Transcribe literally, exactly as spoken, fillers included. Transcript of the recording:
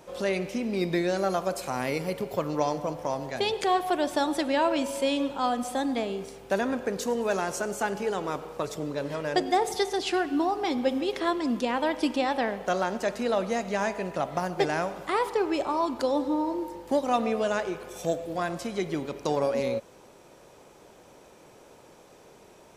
เพลงที่มีเนื้อแล้วเราก็ฉายให้ทุกคนร้องพร้อมๆกัน Thank God for the songs that we always sing on Sundays แต่นั้นมันเป็นช่วงเวลาสั้นๆที่เรามาประชุมกันเท่านั้น But that's just a short moment when we come and gather together แต่หลังจากที่เราแยกย้ายกันกลับบ้านไปแล้ว After we all go home พวกเรามีเวลาอีกหกวันที่จะอยู่กับตัวเราเอง